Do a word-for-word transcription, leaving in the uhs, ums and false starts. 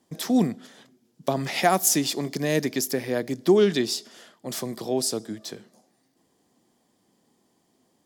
tun. Barmherzig und gnädig ist der Herr, geduldig und von großer Güte.